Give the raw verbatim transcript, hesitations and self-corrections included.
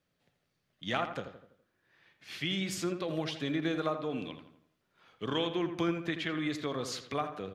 Iată, fiii sunt o moștenire de la Domnul. Rodul pântecelui este o răsplată